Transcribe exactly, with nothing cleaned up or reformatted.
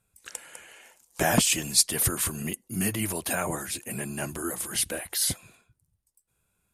Bastions differ from medieval towers in a number of respects.